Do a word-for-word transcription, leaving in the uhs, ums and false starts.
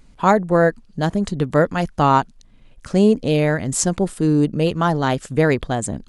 Hard work, nothing to divert my thought, clean air, and simple food made my life very pleasant.